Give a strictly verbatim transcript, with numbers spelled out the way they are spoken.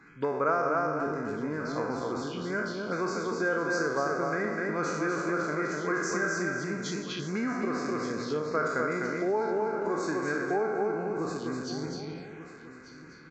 dobrado de atendimentos, alguns procedimentos, mas vocês puderam observar também que nós tivemos praticamente oitocentos e vinte mil procedimentos, dando praticamente oito procedimentos, oito procedimentos